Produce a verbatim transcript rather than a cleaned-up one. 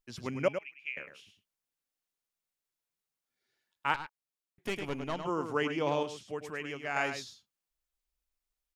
is when nobody cares. I think of a number of radio hosts, sports radio guys,